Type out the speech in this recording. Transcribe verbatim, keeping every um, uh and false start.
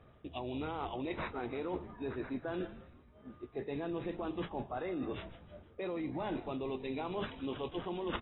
a, una, a un extranjero necesitan que tengan no sé cuántos comparendos, pero igual cuando lo tengamos nosotros somos los